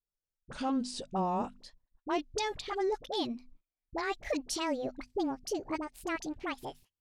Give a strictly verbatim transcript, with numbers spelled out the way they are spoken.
Comes art? I don't have a look in, but I could tell you a thing or two about starting prices.